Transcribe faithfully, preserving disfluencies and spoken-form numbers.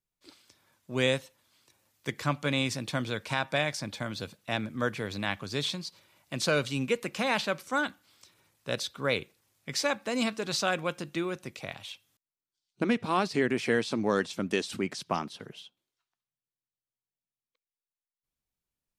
with the companies in terms of their CapEx, in terms of mergers and acquisitions. And so if you can get the cash up front, that's great. Except then you have to decide what to do with the cash. Let me pause here to share some words from this week's sponsors.